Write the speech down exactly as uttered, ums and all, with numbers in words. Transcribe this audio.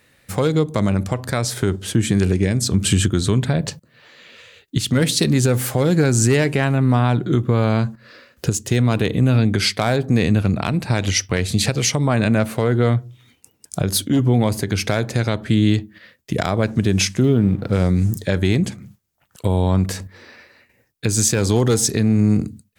Folge bei meinem Podcast für psychische Intelligenz und psychische Gesundheit. Ich möchte in dieser Folge sehr gerne mal über das Thema der inneren Gestalten, der inneren Anteile sprechen. Ich hatte schon mal in einer Folge als Übung aus der Gestalttherapie die Arbeit mit den Stühlen ähm, erwähnt. Und es ist ja so, dass in